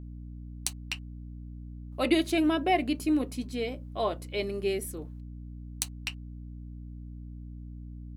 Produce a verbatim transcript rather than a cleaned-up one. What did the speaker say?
Odiochieng' maber gi timo tije ot en ngeso.